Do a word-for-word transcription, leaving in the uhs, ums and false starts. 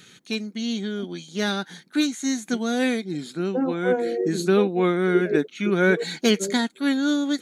can be who we are. Grace is the word, is the word, is the word that you heard. It's got groove.